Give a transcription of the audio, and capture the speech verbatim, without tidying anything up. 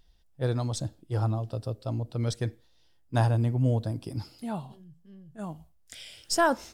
erinomaisen ihanalta, tota, mutta myöskin nähdä niin kuin muutenkin. Joo, mm-hmm. Joo. Sä oot